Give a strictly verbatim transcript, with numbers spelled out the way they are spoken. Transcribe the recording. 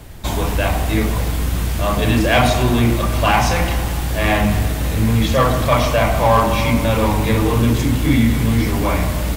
with that vehicle. Um, it is absolutely a classic, and, and when you start to touch that car, the sheet metal, and get a little bit too cute, you can lose your way.